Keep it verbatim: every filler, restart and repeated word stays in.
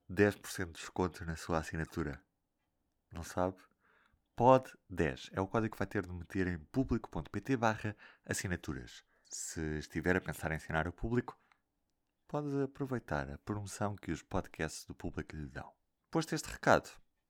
dez por cento de desconto na sua assinatura. Não sabe? P O D dez é o código que vai ter de meter em público.pt barra assinaturas. Se estiver a pensar em assinar o Público, pode aproveitar a promoção que os podcasts do Público lhe dão. Posto este recado,